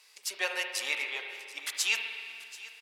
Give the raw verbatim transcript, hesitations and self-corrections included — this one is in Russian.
тебя на дереве, и птиц...